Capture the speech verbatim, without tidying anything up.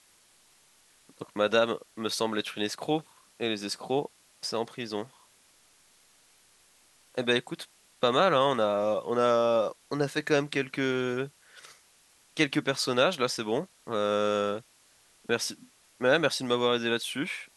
Donc madame me semble être une escroc, et les escrocs, c'est en prison. Eh ben écoute, pas mal, hein, on a, on a, on a fait quand même quelques, quelques personnages, là c'est bon. Euh, merci, ouais, merci de m'avoir aidé là-dessus.